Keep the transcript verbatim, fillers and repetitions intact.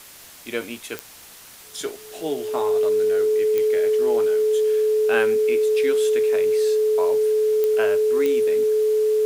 You don't need to sort of pull hard on the note if you get a draw note. Um, it's just a case of uh, breathing